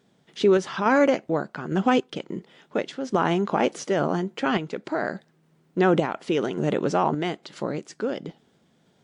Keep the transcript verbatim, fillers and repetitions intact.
She was hard at work on the white kitten, which was lying quite still and trying to purr, no doubt feeling that it was all meant for its good.